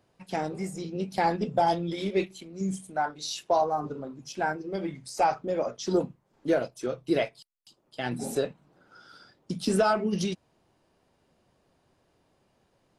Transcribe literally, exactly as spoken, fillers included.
kendi zihni, kendi benliği ve kimliği üstünden bir şifalandırma, güçlendirme ve yükseltme ve açılım yaratıyor direkt kendisi. İkizler Burcu